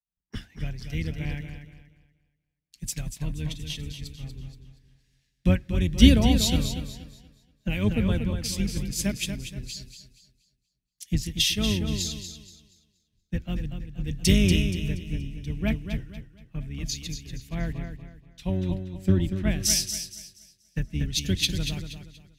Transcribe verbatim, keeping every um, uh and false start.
He got his data back. It's now published. It shows his problems. But what it did also, and I opened my book, Seeds of Deception, with this, is it shows that on the, on the day that the director of the institute had fired him told thirty Press that the restrictions on